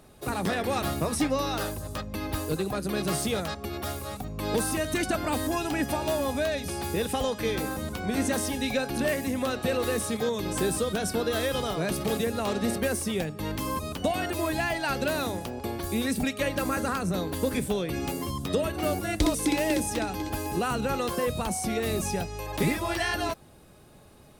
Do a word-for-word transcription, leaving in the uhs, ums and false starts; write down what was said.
Tá na veia, bora, vamos embora. Eu digo mais ou menos assim, ó. O cientista profundo me falou uma vez. Ele falou o quê? Me disse assim, diga três desmantelos desse mundo. Você soube responder a ele ou não? Eu respondi ele na hora, disse bem assim, ó. Doido, mulher e ladrão. E lhe expliquei ainda mais a razão. O que foi? Doido não tem consciência, ladrão não tem paciência, e mulher não...